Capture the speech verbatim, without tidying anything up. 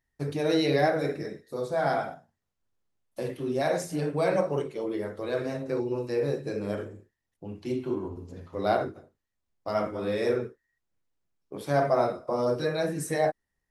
Yo quiero llegar de que, o sea, estudiar sí es bueno porque obligatoriamente uno debe de tener un título escolar para poder, o sea, para poder tener, si sea